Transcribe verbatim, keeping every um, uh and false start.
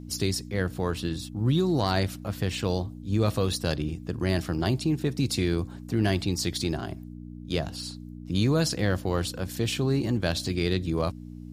States Air Force's real-life official U F O study that ran from nineteen fifty-two through nineteen sixty-nine. Yes, the U S Air Force officially investigated U F Os.